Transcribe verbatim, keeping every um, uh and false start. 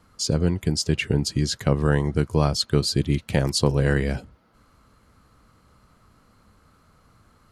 Seven constituencies covering the Glasgow City Council area.